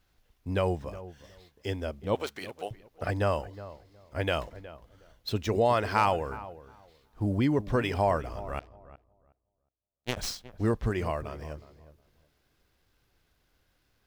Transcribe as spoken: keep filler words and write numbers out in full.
Nova. Nova. In the Nova's beatable. I know. I know. I know. So Juwan Howard, who we were pretty hard on, right? Yes. We were pretty hard on him.